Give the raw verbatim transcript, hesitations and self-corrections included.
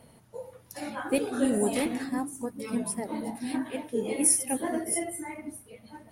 Then he wouldn't have got himself into these troubles.